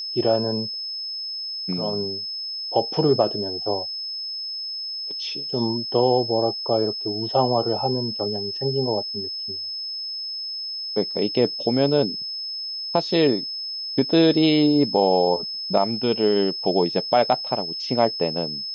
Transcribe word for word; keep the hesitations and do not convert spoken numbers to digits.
음, 그런 버프를 받으면서 그치. 좀 더 뭐랄까 이렇게 우상화를 하는 경향이 생긴 것 같은 느낌이야. 그러니까 이게 보면은 사실 그들이 뭐 남들을 보고 이제 빨갛다라고 칭할 때는